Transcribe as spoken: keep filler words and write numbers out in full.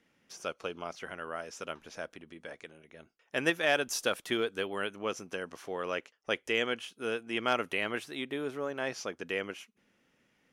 since I played Monster Hunter Rise that I'm just happy to be back in it again. And they've added stuff to it that weren't wasn't there before, like like damage. The the amount of damage that you do is really nice. Like the damage